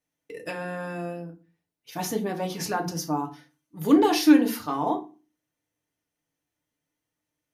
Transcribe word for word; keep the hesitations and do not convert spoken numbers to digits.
Äh, ich weiß nicht mehr, welches Land es war. Wunderschöne Frau